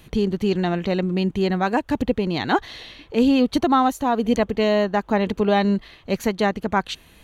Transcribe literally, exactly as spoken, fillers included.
තීන්දුව තීරණවලට එළඹෙමින් තියෙන වගක් අපිට පෙනියනවා. එහි උච්චතම අවස්ථාව විදිහට අපිට දක්වන්නට පුළුවන් එක්සත් ජාතික පක්ෂ